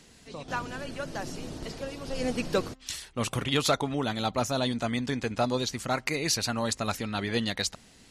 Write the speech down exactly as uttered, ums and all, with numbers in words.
Una bellota, sí. Es que lo vimos ahí en el TikTok. Los corrillos se acumulan en la plaza del ayuntamiento intentando descifrar qué es esa nueva instalación navideña que está